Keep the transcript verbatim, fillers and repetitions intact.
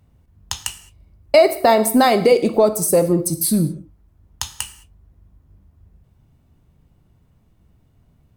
eight times nine dey equal to seventy-two.